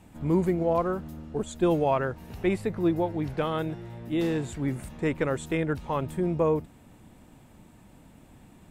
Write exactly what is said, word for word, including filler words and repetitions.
moving water or still water. Basically what we've done is we've taken our standard pontoon boat,